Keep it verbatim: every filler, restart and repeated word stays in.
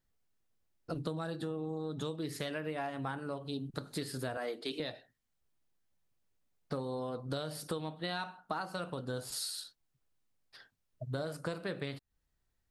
तुम्हारी जो जो भी सैलरी आए, मान लो कि पच्चीस हजार आए, ठीक है। तो दस तुम अपने आप पास रखो, दस दस घर पे भेज।